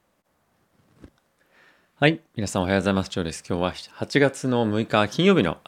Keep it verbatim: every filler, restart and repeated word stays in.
はい、皆さんおはようございます。ジョーです。今日ははちがつのむいか金曜日の